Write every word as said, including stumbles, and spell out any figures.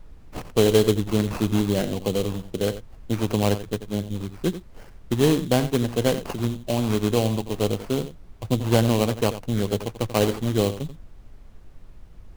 söyleyebileceğim bir şey değil yani, o kadar uzun süre vücudum hareket etmeye mümkün. Bir de ben de mesela iki bin on yedi ile on dokuz arası aslında düzenli olarak yaptığım yoga çok da faydasını gördüm.